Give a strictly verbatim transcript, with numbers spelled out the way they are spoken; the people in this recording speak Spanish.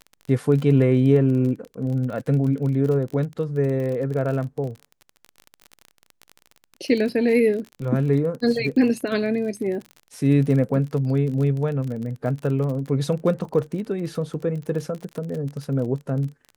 que fue que leí el, un- ah, tengo un, un libro de cuentos de Edgar Allan Poe. Sí, los he leído. ¿Los has leído? Los Sí, leí cuando estaba en la universidad. sí, tiene cuentos muy, muy buenos, me, me encantan los, porque son cuentos cortitos y son súper interesantes también, entonces me gustan